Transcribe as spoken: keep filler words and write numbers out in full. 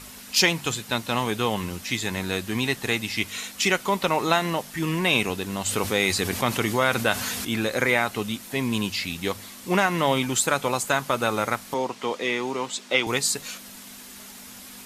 centosettantanove donne uccise nel duemilatredici ci raccontano l'anno più nero del nostro paese per quanto riguarda il reato di femminicidio. Un anno illustrato alla stampa dal rapporto Eures